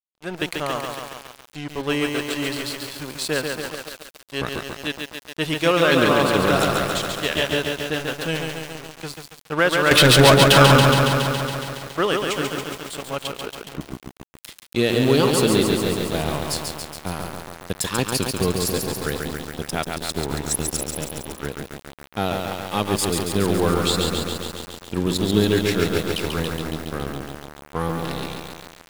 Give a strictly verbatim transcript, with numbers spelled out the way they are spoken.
Then they come. Do you believe that Jesus is who he says he was? Did, did, did, did he go to that tomb? Yeah, did, did, in the tomb? Because the resurrection is what determines really the truth so much of it. Yeah, and we also need to think about uh, the types of books that were written, the types of stories that were written. Uh, obviously, there were some, there was literature that was written from, from